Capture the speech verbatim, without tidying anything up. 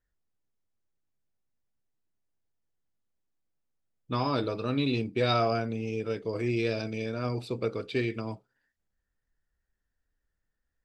No, el otro ni limpiaba, ni recogía, ni era un super cochino.